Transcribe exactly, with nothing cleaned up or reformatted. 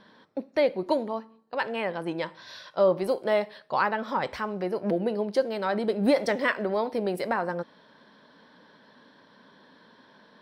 T cuối cùng thôi. Các bạn nghe được là gì nhỉ? Ờ, ví dụ đây có ai đang hỏi thăm, ví dụ bố mình hôm trước nghe nói đi bệnh viện chẳng hạn, đúng không? Thì mình sẽ bảo rằng